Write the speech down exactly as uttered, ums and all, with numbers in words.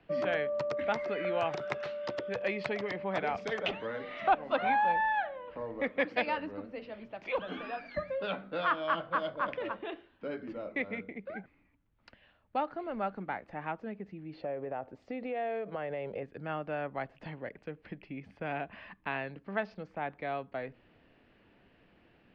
Shay, that's what you are. Are you sure you got your forehead out? Say that, bro. That's what you say. Stay out this conversation, Mister Don't do that, man. Welcome and welcome back to How to Make a T V Show Without a Studio. My name is Imelda, writer, director, producer, and professional sad girl, both.